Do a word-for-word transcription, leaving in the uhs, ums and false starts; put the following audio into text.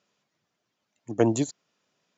бандитский